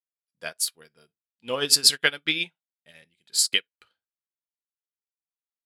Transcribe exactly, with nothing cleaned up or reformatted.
that's where the noises are going to be, and you can just skip